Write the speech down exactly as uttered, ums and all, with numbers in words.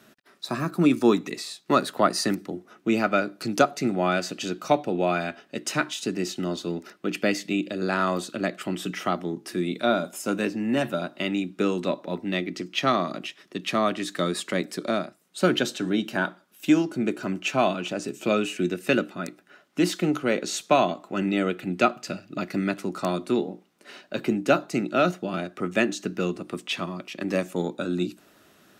So how can we avoid this? Well, it's quite simple. We have a conducting wire, such as a copper wire, attached to this nozzle, which basically allows electrons to travel to the Earth. So there's never any build-up of negative charge. The charges go straight to Earth. So just to recap, fuel can become charged as it flows through the filler pipe. This can create a spark when near a conductor, like a metal car door. A conducting earth wire prevents the build-up of charge and therefore a leak.